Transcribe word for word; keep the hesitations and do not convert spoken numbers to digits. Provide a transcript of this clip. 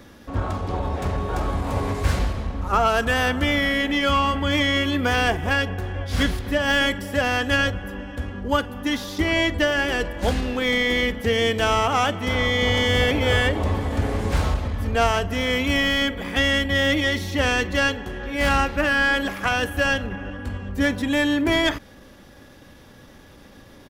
أنا من يوم المهد شفتك سند، وقت الشدد أمي تنادي تنادي بحني الشجن يا ابا الحسن تجلي المح